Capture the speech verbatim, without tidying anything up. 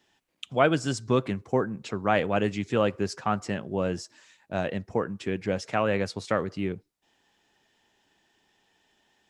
why was this book important to write? Why did you feel like this content was uh, important to address? Callie, I guess we'll start with you.